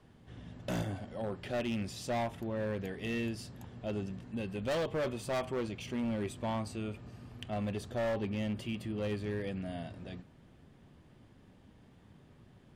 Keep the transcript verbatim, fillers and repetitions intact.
or cutting software there is. Uh, the, the developer of the software is extremely responsive. Um, it is called, again, T two Laser, and the, the